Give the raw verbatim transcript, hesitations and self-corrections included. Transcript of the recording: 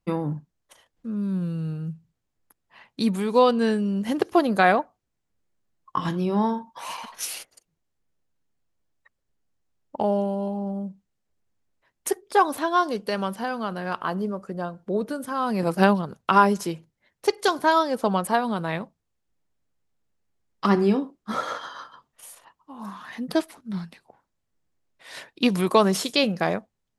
요. 음, 이 물건은 핸드폰인가요? 아니요. 어, 특정 상황일 때만 사용하나요? 아니면 그냥 모든 상황에서 사용하나? 아, 알지. 특정 상황에서만 사용하나요? 아니요. 아, 핸드폰도 아니고. 이 물건은 시계인가요?